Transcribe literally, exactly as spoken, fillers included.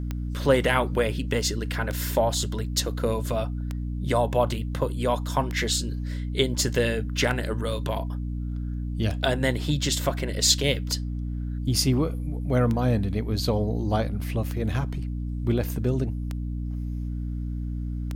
played out where he basically kind of forcibly took over your body, put your consciousness into the janitor robot. Yeah. And then he just fucking escaped. You see, where on my end, it was all light and fluffy and happy. We left the building.